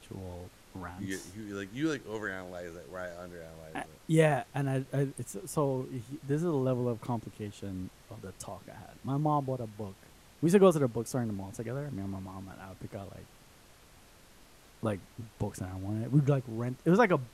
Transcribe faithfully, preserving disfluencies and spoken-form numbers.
actual rants. You, you like you like overanalyze it, where I underanalyze uh, it. Yeah, and I, I it's so he, this is the level of complication of the talk I had. My mom bought a book. We used to go to the bookstore in the mall together. Me and my mom, and I would pick out like like books that I wanted. We'd like rent. It was like a